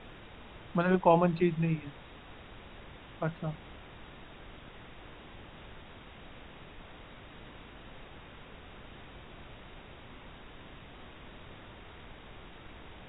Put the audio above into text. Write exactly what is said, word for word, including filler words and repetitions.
मतलब कॉमन चीज़ नहीं है। अच्छा।